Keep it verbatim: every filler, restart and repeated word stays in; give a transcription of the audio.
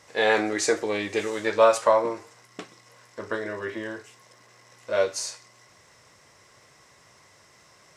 And we simply did what we did last problem. I'm bringing it over here. That's